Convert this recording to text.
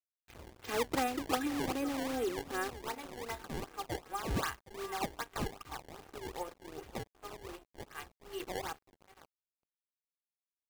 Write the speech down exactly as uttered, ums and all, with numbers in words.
ใช้แปรงก็ให้ได้เลยนะคะว่าได้คือนะคะเขาบอกว่ามีนวัตกรรมของ ซี โอ ทู ตรงนี้นะคะที่ได้รับ